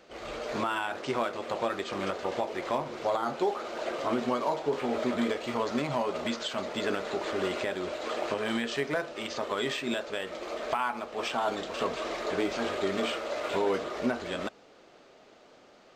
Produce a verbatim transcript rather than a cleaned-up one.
már kihajtott a paradicsom, illetve a paprika, palántok, amit majd akkor fogok tudni ide kihozni, ha biztosan tizenöt fok fölé kerül a hőmérséklet, éjszaka is, illetve egy pár napos, három naposabb rész esetén is, hogy ne tudjon